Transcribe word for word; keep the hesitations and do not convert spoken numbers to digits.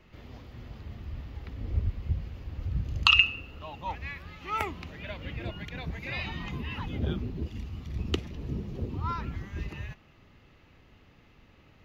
Go, go. Break it up, break it up, break it up, break it up. Yeah.